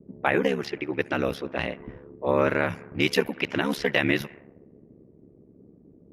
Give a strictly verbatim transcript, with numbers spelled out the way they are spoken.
biodiversity को कितना loss होता है और नेचर को कितना उससे डैमेज